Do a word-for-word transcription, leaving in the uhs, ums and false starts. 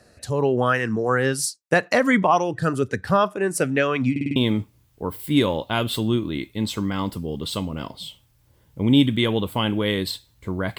Total Wine and More is that every bottle comes with the confidence of knowing you seem or feel absolutely insurmountable to someone else. And we need to be able to find ways to recognize